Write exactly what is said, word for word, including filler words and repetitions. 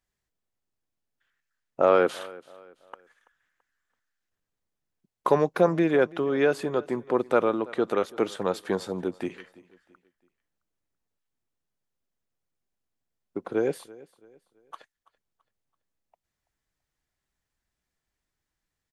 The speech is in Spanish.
A ver, ¿cómo cambiaría tu vida si no te importara lo que otras personas piensan de ti? ¿Tú crees?